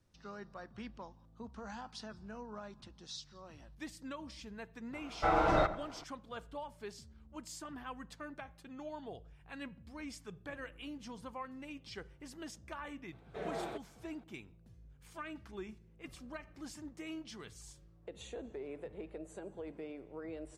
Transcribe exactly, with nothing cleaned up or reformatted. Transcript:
destroyed by people who perhaps have no right to destroy it. This notion that the nation, once Trump left office, would somehow return back to normal and embrace the better angels of our nature is misguided, wishful thinking. Frankly, it's reckless and dangerous. It should be that he can simply be reinstated.